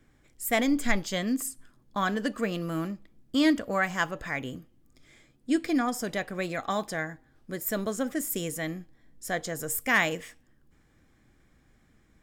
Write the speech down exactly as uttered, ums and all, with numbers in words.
set intentions, honor the green moon, and or have a party. You can also decorate your altar with symbols of the season, such as a scythe,